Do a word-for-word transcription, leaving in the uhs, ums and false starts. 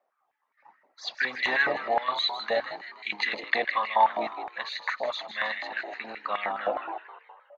Springer was then ejected along with Astros manager Phil Garner.